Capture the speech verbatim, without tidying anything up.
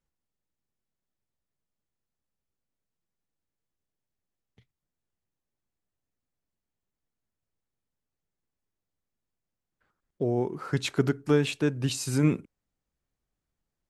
O hıçkıdıkla işte dişsizin